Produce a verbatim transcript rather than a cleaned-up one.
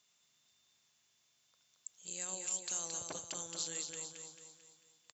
я устала потом зайду